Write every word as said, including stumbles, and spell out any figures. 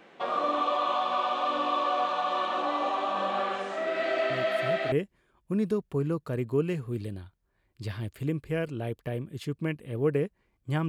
ᱢᱤᱫ ᱥᱟᱹᱦᱤᱛ ᱨᱮ ᱩᱱᱤ ᱫᱚ ᱯᱳᱭᱞᱳ ᱠᱟᱹᱨᱤᱜᱚᱞ ᱮ ᱦᱩᱭ ᱞᱮᱱᱟ ᱡᱟᱦᱟᱸᱭ film fair lifetime achievement award ᱮ ᱧᱟᱢ